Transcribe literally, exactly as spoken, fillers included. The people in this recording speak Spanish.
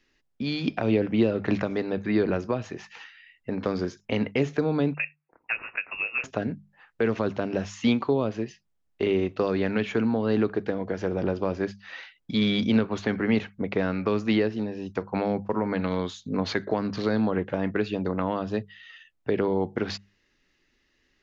y había olvidado que él también me pidió las bases. Entonces, en este momento están, pero faltan las cinco bases. Eh, todavía no he hecho el modelo que tengo que hacer de las bases y, y no he puesto a imprimir. Me quedan dos días y necesito como por lo menos, no sé cuánto se demore cada impresión de una base, pero, pero sí,